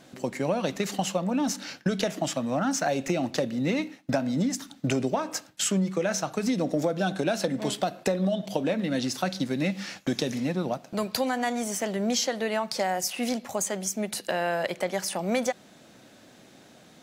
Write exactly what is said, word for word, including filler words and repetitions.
Le procureur était François Molins, lequel François Molins a été en cabinet d'un ministre de droite sous Nicolas Sarkozy. Donc on voit bien que là, ça ne lui pose pas tellement de problèmes, les magistrats qui venaient de cabinets de droite. Donc ton analyse est celle de Michel Deléan qui a suivi le procès Bismuth, euh, est à lire sur Média.